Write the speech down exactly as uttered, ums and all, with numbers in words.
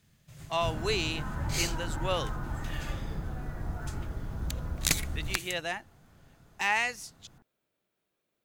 are we in this world? Did you hear that? As